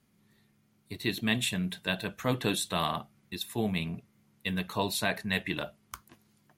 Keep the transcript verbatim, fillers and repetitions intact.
It is mentioned that a protostar is forming in the Coalsack Nebula.